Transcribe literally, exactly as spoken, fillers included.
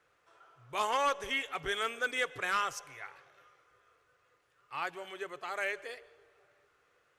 बहुत ही अभिनंदनीय प्रयास किया है। आज वो मुझे बता रहे थे